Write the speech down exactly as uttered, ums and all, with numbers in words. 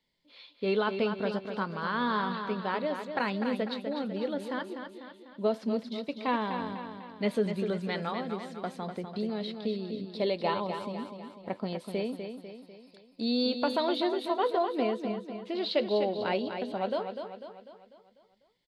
E aí lá tem o Projeto Tamar, tem várias prainhas, é tipo uma vila, sabe? Gosto muito de ficar nessas vilas menores, passar um tempinho, acho que, que é legal, assim, para conhecer. E passar uns dias em Salvador mesmo. Você já chegou aí para Salvador?